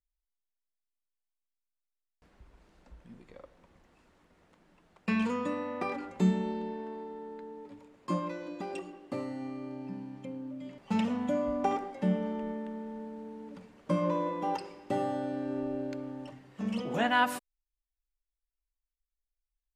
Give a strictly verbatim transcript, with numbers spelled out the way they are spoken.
Here we go. When I